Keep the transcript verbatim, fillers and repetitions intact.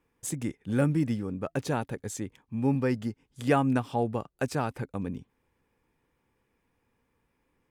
ꯃꯁꯤꯒꯤ ꯂꯝꯕꯤꯗ ꯌꯣꯟꯕ ꯑꯆꯥ-ꯑꯊꯛ ꯑꯁꯤ ꯃꯨꯝꯕꯥꯏꯒꯤ ꯌꯥꯝꯅ ꯍꯥꯎꯕ ꯑꯆꯥ-ꯑꯊꯛ ꯑꯃꯅꯤ꯫